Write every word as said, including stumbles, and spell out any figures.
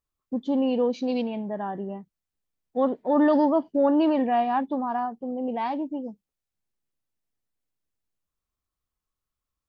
कुछ नहीं, रोशनी भी नहीं अंदर आ रही है। और और लोगों का फोन नहीं मिल रहा है यार। तुम्हारा, तुमने मिलाया किसी को?